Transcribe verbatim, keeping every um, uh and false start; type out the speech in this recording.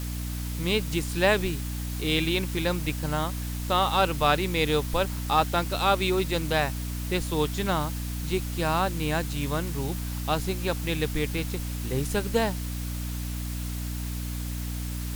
में जिसलै B "alien" film दिक्खनां तां हर बारी मेरे उप्पर आतंक हावी होई जंदा ऐ ते सोचनां जे क्या नेहा जीवन रूप असें गी अपनी लपेटे च लेई सकदा ऐ।